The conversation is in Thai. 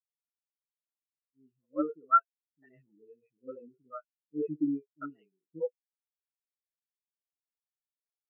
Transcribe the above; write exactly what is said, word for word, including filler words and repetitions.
ผมก็รู้สึกว่าในในของเลยผมก็เลยรู้สึกว่าเออจริงๆตำแหน่งพวก